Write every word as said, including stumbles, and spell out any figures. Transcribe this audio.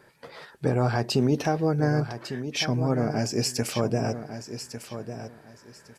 به راحتی میتوانند شما را از استفاده